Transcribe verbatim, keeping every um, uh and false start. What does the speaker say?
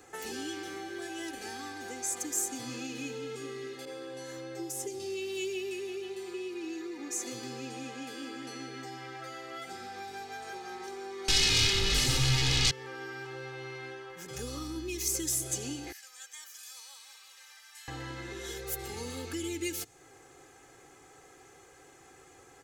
Ты моя радость, усни, усни, усни. В доме все стихло давно, в погребе в